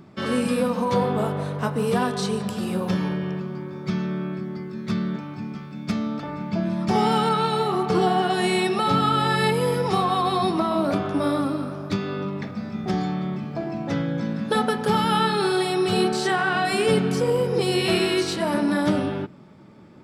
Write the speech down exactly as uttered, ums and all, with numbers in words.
Jehovah apiachikio.